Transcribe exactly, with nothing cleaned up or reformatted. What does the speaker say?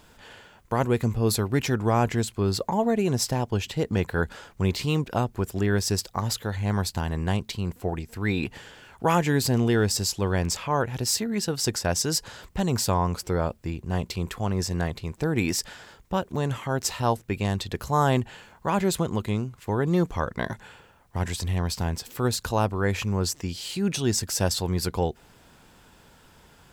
Broadway composer Richard Rodgers was already an established hitmaker when he teamed up with lyricist Oscar Hammerstein in nineteen forty-three. Rodgers and lyricist Lorenz Hart had a series of successes, penning songs throughout the nineteen twenties and nineteen thirties. But when Hart's health began to decline, Rodgers went looking for a new partner. Rodgers and Hammerstein's first collaboration was the hugely successful musical